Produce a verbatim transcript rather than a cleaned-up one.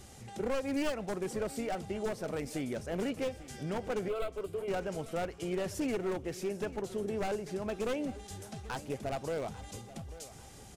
Revivieron, por decirlo así, antiguas rencillas. Enrique no perdió la oportunidad de mostrar y decir lo que siente por su rival, y si no me creen, aquí está la prueba.